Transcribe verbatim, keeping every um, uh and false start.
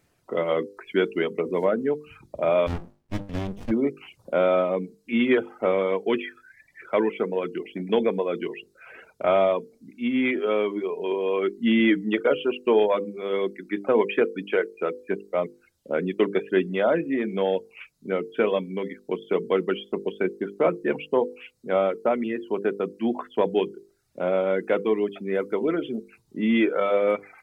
к, к свету и образованию. И очень хорошая молодежь, и много молодежи. И, и мне кажется, что Кыргызстан вообще отличается от всех стран не только Средней Азии, но в целом многих большинства постсоветских стран тем, что там есть вот этот дух свободы, который очень ярко выражен. И